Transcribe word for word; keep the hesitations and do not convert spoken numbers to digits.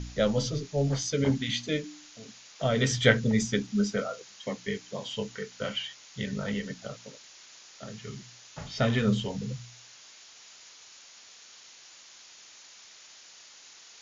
Yani masa olması sebebi de işte aile sıcaklığını hissettirmesi herhalde. Mutfakta yapılan sohbetler, yenilen yemekler falan. Bence öyle. Sence nasıl olmalı?